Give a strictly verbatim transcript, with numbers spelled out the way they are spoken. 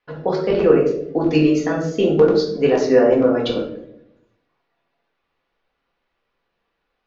Los posteriores utilizan símbolos de la ciudad de Nueva York.